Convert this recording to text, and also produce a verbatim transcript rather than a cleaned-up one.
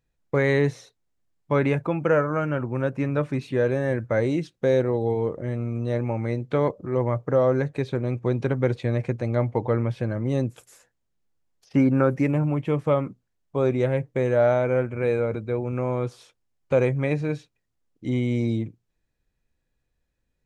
Pues podrías comprarlo en alguna tienda oficial en el país, pero en el momento lo más probable es que solo encuentres versiones que tengan poco almacenamiento. Si no tienes mucho fan, podrías esperar alrededor de unos tres meses y